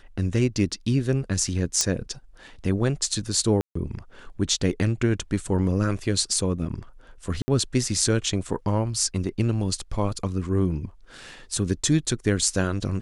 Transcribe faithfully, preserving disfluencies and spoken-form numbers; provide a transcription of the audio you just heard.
And they did even as he had said. They went to the storeroom, which they entered before Melanthius saw them, for he was busy searching for arms in the innermost part of the room. So the two took their stand on